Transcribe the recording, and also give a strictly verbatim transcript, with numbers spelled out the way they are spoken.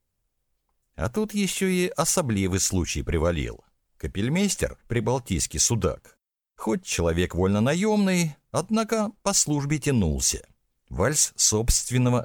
А тут еще и особливый случай привалил. Капельмейстер, прибалтийский судак, хоть человек вольно-наемный, однако по службе тянулся. Вальс собственного